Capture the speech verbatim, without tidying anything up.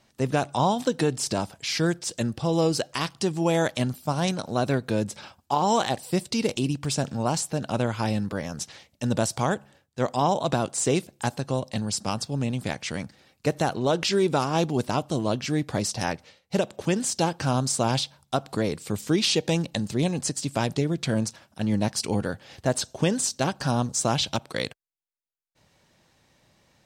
They've got all the good stuff, shirts and polos, activewear, and fine leather goods, all at fifty to eighty percent less than other high-end brands. And the best part? They're all about safe, ethical, and responsible manufacturing. Get that luxury vibe without the luxury price tag. Hit up quince.com slash upgrade for free shipping and three sixty-five day returns on your next order. That's quince.com slash upgrade.